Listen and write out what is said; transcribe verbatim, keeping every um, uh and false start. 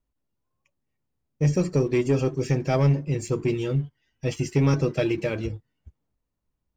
Estos caudillos representaban, en su opinión, al sistema totalitario.